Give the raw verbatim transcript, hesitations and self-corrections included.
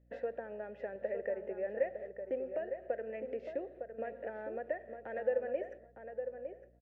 ಅಶ್ವತ್ಥಾಂಗಾಂಶ ಅಂತ ಹೇಳಿ ಕರಿತೀವಿ. ಅಂದ್ರೆ ಸಿಂಪಲ್ ಪರ್ಮನೆಂಟ್ ಟಿಶ್ಯೂ. ಮತ್ತೆ another one is another one is